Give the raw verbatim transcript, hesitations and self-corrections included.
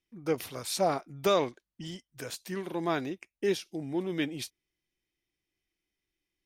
de Flaçà del i d'estil romànic, és un monument històric.